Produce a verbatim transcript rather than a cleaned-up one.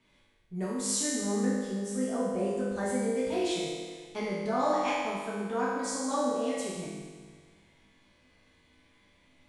No Sir Norman Kingsley obeyed the pleasant invitation, and a dull echo from the darkness alone answered him.